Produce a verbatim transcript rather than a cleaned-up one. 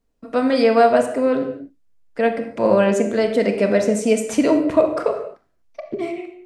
Papá me llevó a básquetbol, creo que por el simple hecho de que a ver si así estiro un poco.